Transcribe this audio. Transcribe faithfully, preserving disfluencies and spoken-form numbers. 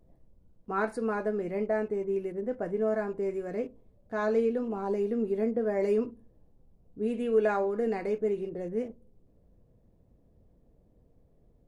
March மாதம் இரண்டாம் தேதியிலிருந்து பதினோராம் தேதி வரை காலையிலும் மாலையிலும் இரண்டு வேளையும் வீதி உலாவோடு நடைபெறுகின்றது.